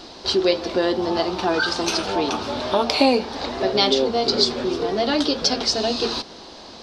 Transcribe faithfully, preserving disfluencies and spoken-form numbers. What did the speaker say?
You weight the burden and that encourages them to free. Okay. But naturally they're just free, and they don't get ticks, they don't get